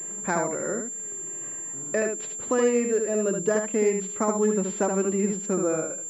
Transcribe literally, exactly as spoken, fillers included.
powder. It's played in the decades, probably the seventies to the